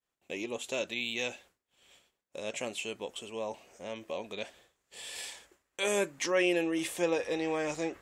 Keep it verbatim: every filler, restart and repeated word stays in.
Now you lost out the uh, uh, transfer box as well, um, but I'm gonna uh, drain and refill it anyway, I think.